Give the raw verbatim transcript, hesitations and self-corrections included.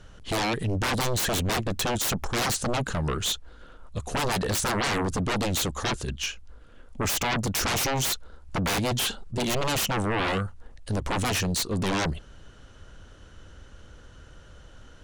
Here, in buildings whose magnitude surprised the newcomers, acquainted as they were with the buildings of Carthage, were stored the treasures, the baggage, the ammunition of war, and the provisions of the army.